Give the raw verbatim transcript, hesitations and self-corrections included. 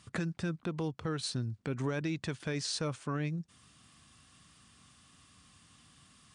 contemptible person, but ready to face suffering?